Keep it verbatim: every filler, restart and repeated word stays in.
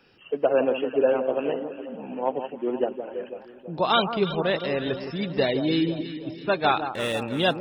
saddexdan shil dilaan qabanay mowqifka dowladda go'aankii hore ee la sii daayay isaga miyaad